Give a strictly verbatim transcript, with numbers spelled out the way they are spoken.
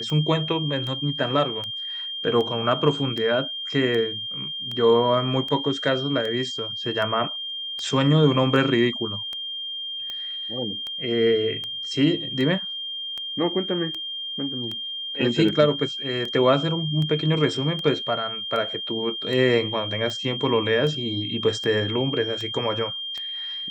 es un cuento no ni tan largo, pero con una profundidad que mm, yo en muy pocos casos la he visto. Se llama Sueño de un hombre ridículo. Bueno, Eh, sí, dime. no, cuéntame, cuéntame. Suena Eh, sí, claro, interesante. pues eh, te voy a hacer un, un pequeño resumen, pues para, para que tú eh, cuando tengas tiempo lo leas y, y pues te deslumbres, así como yo.